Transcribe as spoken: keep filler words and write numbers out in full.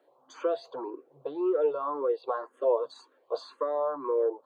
Trust me, being alone with my thoughts was far more